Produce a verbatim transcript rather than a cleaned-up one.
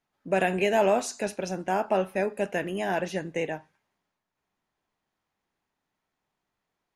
Berenguer d'Alòs que es presentava pel feu que tenia a Argentera.